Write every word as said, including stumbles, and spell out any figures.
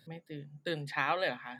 ไม่ตื่น ตื่นเช้าเลยเหรอคะ?